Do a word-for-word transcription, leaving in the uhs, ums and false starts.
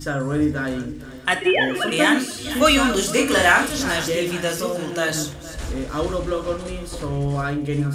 Até Adrian foi um dos declarantes nas dívidas ocultas.